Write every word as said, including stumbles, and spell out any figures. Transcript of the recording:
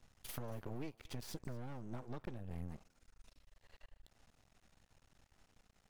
for like a week, just sitting around, not looking at anything.